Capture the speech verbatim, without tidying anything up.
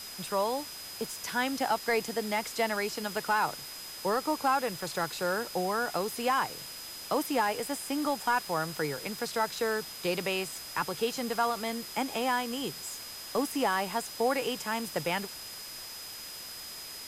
Control, it's time to upgrade to the next generation of the cloud. Oracle Cloud Infrastructure, or O C I. O C I is a single platform for your infrastructure, database, application development, and A I needs. O C I has four to eight times the bandwidth